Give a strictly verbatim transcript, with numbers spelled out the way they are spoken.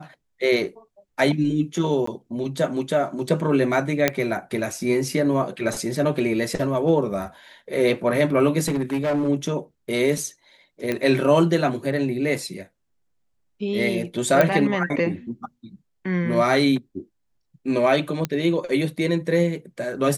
eh, hay mucho, mucha, mucha, mucha problemática que la, que la ciencia no, a- que la ciencia no, que la iglesia no aborda. Eh, por ejemplo, algo que se critica mucho es el, el rol de la mujer en la iglesia. Eh, Sí, Tú sabes que no totalmente. hay, Mm, no hay, no hay, ¿cómo te digo? Ellos tienen tres, ta- no hay